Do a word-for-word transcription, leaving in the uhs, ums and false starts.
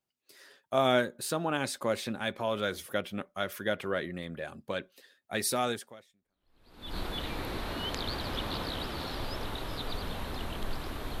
Uh, someone asked a question. I apologize. I forgot to, I forgot to write your name down, but I saw this question.